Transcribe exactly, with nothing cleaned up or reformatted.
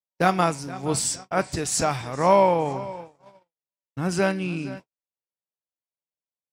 دم از وسعت صحرا نزنید.